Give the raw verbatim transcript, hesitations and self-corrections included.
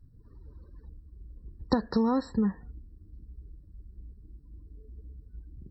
Так классно!